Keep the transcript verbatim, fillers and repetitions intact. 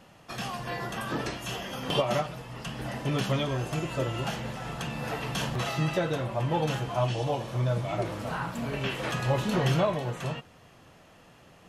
그거 알아? 오늘 저녁은 삼겹살인 거? 진짜들은 밥 먹으면서 다음 뭐 먹을까 고민하는 거 알아본다. 어, 진짜 얼마나 먹었어?